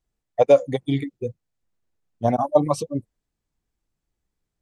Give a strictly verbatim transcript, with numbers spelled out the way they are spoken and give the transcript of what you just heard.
اداء جميل جدا. يعني عمل مثلا